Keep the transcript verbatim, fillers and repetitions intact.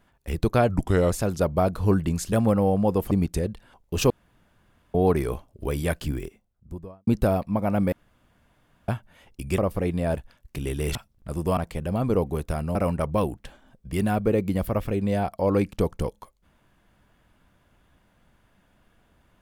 ehituka nduka ya Salzburg Holdings rĩa mwena wa Motho Limited uco Oreo Waiyakiwe thutha mita magana me igĩ barabara-inĩ ya Kilelesha na thutha wa kenda ma mĩrongo ĩtano roundabout thiĩ na mbere nginya barabara-inĩ ya Oloitoktok.